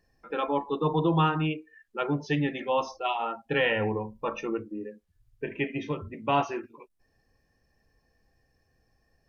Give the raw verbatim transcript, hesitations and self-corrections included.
te la porto dopodomani, la consegna ti costa tre euro, faccio per dire, perché di, so- di base